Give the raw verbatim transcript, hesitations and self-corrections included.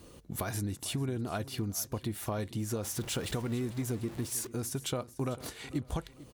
weiß ich nicht, TuneIn, iTunes, Spotify, Deezer, Stitcher. Ich glaube, nee, Deezer geht nicht, äh, Stitcher. Oder im Pod